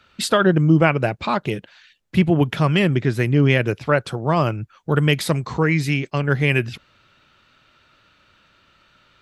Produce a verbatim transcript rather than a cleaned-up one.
he started to move out of that pocket, people would come in because they knew he had a threat to run or to make some crazy underhanded